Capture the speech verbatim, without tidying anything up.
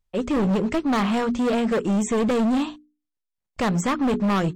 Hãy thử những cách mà Healthier gợi ý dưới đây nhé. Cảm giác mệt mỏi,